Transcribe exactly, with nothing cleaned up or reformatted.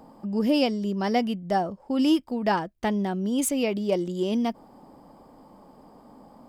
ಗುಹೆಯಲ್ಲಿ ಮಲಗಿದ್ದ ಹುಲಿ ಕೂಡ ತನ್ನ ಮೀಸೆಯಡಿಯಲ್ಲಿಯೇ ನಕ್ಕು.